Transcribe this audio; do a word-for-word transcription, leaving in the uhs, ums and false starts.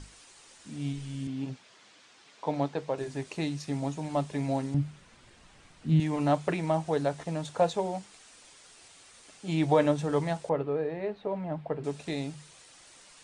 ¿Y cómo te parece que hicimos un matrimonio? Y una prima fue la que nos casó. Y bueno, solo me acuerdo de eso, me acuerdo que